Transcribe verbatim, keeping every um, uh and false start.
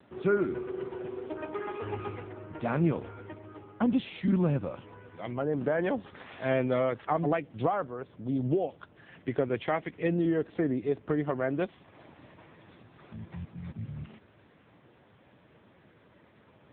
Two. Daniel. And a shoe leather. My name is Daniel, and uh, I'm like drivers. We walk because the traffic in New York City is pretty horrendous.